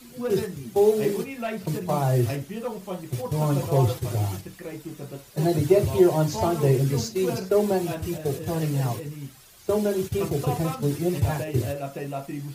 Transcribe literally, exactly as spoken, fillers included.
fully comprised, drawing close to God. And then to get here on Sunday and to see so many people turning out, so many people potentially impacted